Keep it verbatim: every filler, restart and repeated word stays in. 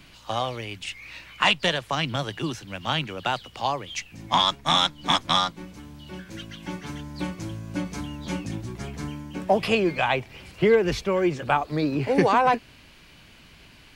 Porridge. I'd better find Mother Goose and remind her about the porridge. Honk, honk, honk, honk. Okay, you guys, here are the stories about me. Oh, I like